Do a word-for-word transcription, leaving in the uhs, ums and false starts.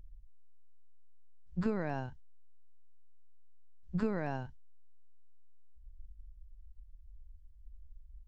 Gura, Gura.